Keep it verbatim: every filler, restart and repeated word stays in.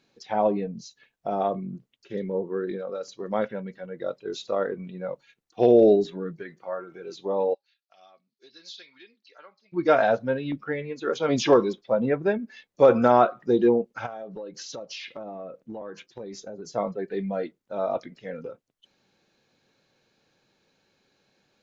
Italians um, came over. You know, that's where my family kind of got their start, and you know, Poles were a big part of it as well. Um, it's interesting. We didn't. I don't think we got as many Ukrainians or Russians. I mean, sure, there's plenty of them, but not. They don't have like such uh, large place as it sounds like they might uh, up in Canada.